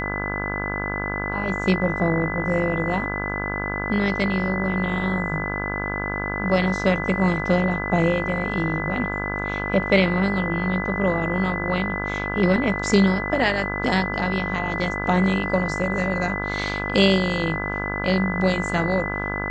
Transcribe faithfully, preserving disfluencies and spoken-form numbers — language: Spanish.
Ay, sí, por favor, porque de verdad no he tenido buena, buena suerte con esto de las paellas y bueno, esperemos en algún momento probar una buena. Y bueno, eh, si no, esperar a, a- a viajar allá a España y conocer de verdad eh, el buen sabor.